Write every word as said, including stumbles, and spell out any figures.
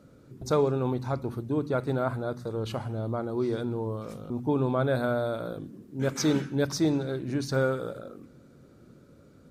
نتصور انهم يتحطوا في الدوت يعطينا احنا اكثر شحنه معنويه انه نكونوا معناها ناقصين ناقصين جوست